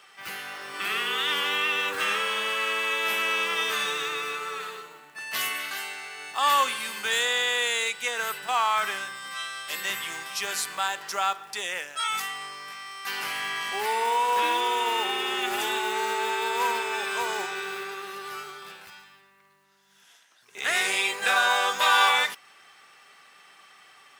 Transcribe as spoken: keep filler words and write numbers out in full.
Oh, you may get a pardon, and then you just might drop dead. Oh, ain't no